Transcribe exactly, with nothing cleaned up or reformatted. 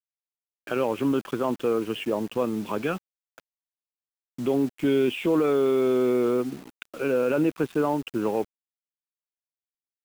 Alors, je me présente, je suis Antoine Braga. Donc, euh, sur le l'année précédente, je